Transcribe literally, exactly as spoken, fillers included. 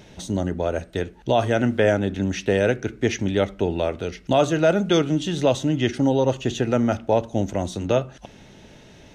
ibarətdir. Layihənin bəyan edilmiş dəyəri qırx beş milyard dollardır. Nazirlərin dördüncü iclasının yekun olaraq keçirilən mətbuat konfransında